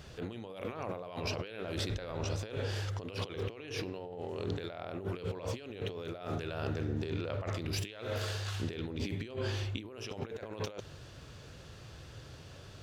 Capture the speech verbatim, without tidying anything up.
Muy moderna, ahora la vamos a ver en la visita que vamos a hacer, con dos colectores, uno de la núcleo de población y otro de la, de la, de, de la parte industrial del municipio, y bueno, se completa con otras